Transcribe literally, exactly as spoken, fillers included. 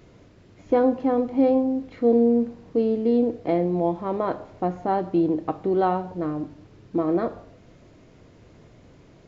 Seah Kian Peng Choo Hwee Lim and Muhamad Faisal Bin Abdul Manap